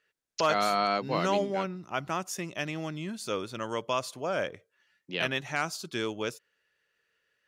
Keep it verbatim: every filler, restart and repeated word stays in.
But uh, well, no I mean, one, I'm not seeing anyone use those in a robust way. Yeah. And it has to do with